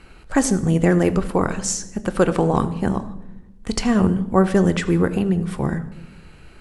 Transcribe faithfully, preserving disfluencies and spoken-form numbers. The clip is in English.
Presently there lay before us, at the foot of a long hill, the town or village we were aiming for.